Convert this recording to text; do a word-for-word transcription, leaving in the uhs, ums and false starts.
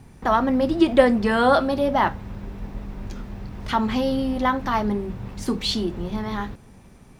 แต่ว่ามันไม่ได้เดินเยอะไม่ได้แบบทำให้ร่างกายมันสูบฉีดอย่างนี้ใช่ไหมคะ